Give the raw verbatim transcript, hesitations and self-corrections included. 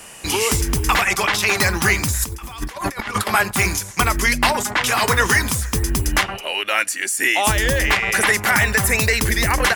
I bet he got chain and rings. Look at man things. Man, I pre-house, get out with the rims. Hold on to your seats. Oh, yeah. Cause they pattern the ting, they put it up with the